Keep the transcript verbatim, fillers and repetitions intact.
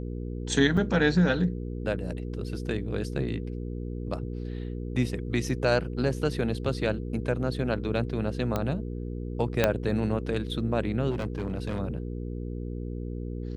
Sí, me parece, dale. Dale, dale. Entonces te digo esta y va. Dice, visitar la Estación Espacial Internacional durante una semana o quedarte en un hotel submarino durante una semana.